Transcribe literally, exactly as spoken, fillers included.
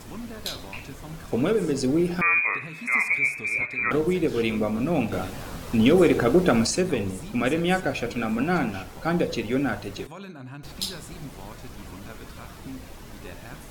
omwebembezi w'ihanga Rowire Buringwa Munonga niyo Yoweri Kaguta Museveni kumara emyaka ashatu na munana kandi akiriyo nategeka.